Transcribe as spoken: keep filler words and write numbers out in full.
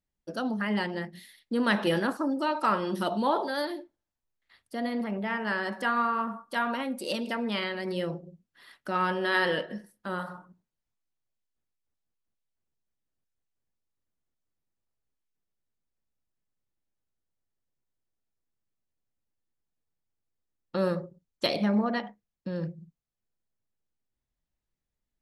có một hai lần à, nhưng mà kiểu nó không có còn hợp mốt nữa, cho nên thành ra là cho cho mấy anh chị em trong nhà là nhiều. Còn à, ờ, ừ, chạy theo mốt đấy. Ừ.